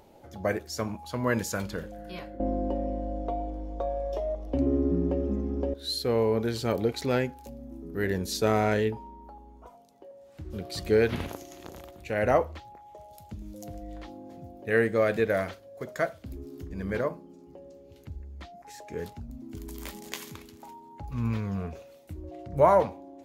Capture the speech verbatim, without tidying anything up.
by the, some somewhere in the center. Yeah. So this is how it looks like. Right inside. Looks good. Try it out. There you go. I did a quick cut in the middle. Looks good. Mmm. Wow.